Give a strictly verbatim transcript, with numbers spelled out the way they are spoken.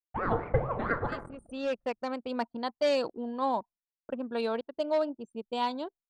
Sí, sí, sí, exactamente. Imagínate uno, por ejemplo, yo ahorita tengo veintisiete años